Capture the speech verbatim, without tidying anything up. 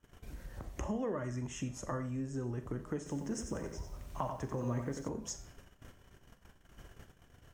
Polarizing sheets are used in liquid crystal displays, optical microscopes,